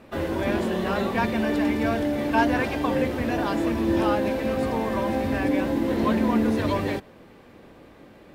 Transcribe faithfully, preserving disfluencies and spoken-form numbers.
संजान क्या कहना चाहेंगे? और कहा जा रहा है कि पब्लिक विनर आसिम था लेकिन उसको रॉन्ग दिखाया गया। What do you want to say about it?